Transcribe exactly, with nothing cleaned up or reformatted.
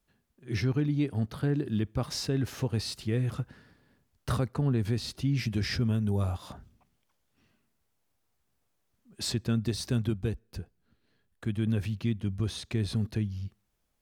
Je reliais entre elles les parcelles forestières, traquant les vestiges de chemins noirs. C'est un destin de bête que de naviguer de bosquets entaillis,